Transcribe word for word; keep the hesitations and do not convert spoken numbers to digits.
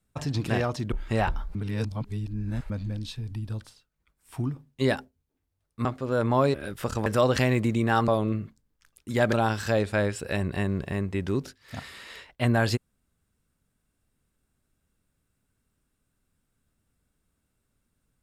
Het is een creatie door ja. met mensen die dat voelen. Ja, maar uh, mooi. Het is wel degene die die naam gewoon jij bent eraan gegeven heeft en, en, en dit doet. Ja. En daar zit